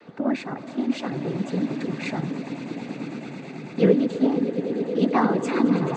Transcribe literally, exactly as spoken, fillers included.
多少天上人间的众生，有一天遇到灿烂的